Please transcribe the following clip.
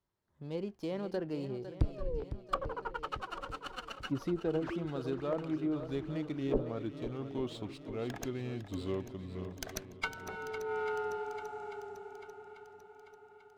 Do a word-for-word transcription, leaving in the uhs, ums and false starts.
मेरी चेन उतर गई है। इसी तरह की मज़ेदार वीडियोस देखने के लिए हमारे चैनल को सब्सक्राइब करें। जज़ाकल्लाह।